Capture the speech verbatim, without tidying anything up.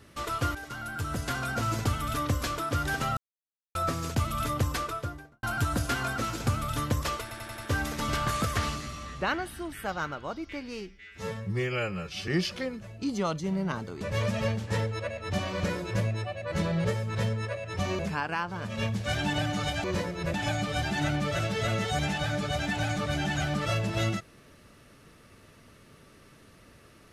Danas su sa vama voditelji Milena Šiškin i Đorđe Nenadović. Karavan.